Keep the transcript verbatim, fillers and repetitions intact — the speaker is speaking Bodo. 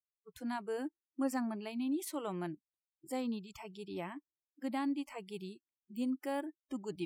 सावथुनाबो मोजां मोनलायनायनि सल'मोन, जायनि दिथागिरिया गोदान दिथागिरि दिनकर तूगुदीप।